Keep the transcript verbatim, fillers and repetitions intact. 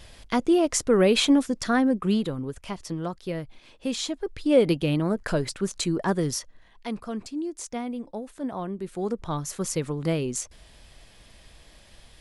At the expiration of the time agreed on with Captain Lockyer, his ship appeared again on the coast with two others, and continued standing off and on before the pass for several days.